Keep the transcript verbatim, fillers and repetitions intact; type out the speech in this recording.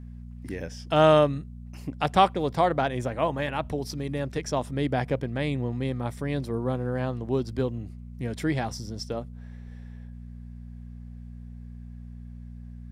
Yes. Um, I talked to Letard about it. He's like, oh, man, I pulled so many damn ticks off of me back up in Maine when me and my friends were running around in the woods building, you know, tree houses and stuff.